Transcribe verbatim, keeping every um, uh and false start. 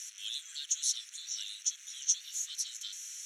बॉलीवुड आजच्यो सामक्यो हालींच्यो खंयच्यो अफवा चलतात?